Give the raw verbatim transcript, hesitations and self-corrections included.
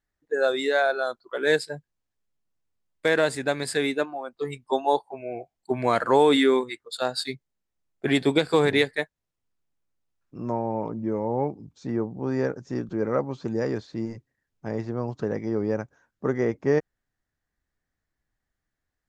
le da vida a la naturaleza, pero así también se evitan momentos incómodos como, como arroyos y cosas así. Pero ¿y tú qué Mm. escogerías qué? No, yo, si yo pudiera, si tuviera la posibilidad, yo sí, a mí sí me gustaría que lloviera, porque es que